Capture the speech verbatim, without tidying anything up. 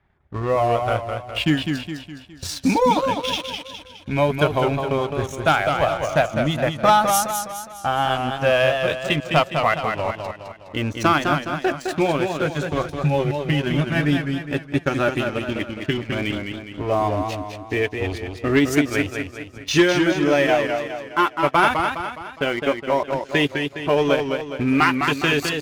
Rather cute, smallish motorhome for the style. Well, seven meter class, and uh, it seems to have quite a lot inside. That's smallish, so just got a smallish feeling. Maybe it's because I've been looking at too many large vehicles recently. German layout at the back, so you've got, got the whole mattresses